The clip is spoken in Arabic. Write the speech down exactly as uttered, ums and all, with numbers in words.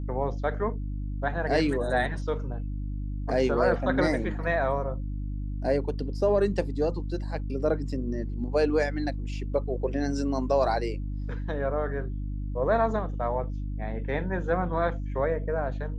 في باص فاكره؟ واحنا راجعين من أيوه العين أيوه السخنة، كنت أيوه بقى أيوه افتكر ان في فهمان. خناقة ورا. أيوه كنت بتصور أنت فيديوهات وبتضحك لدرجة إن الموبايل وقع منك من الشباك وكلنا نزلنا ندور عليه. يا راجل، والله العظيم ما تتعوضش، يعني كأن الزمن وقف شوية كده عشان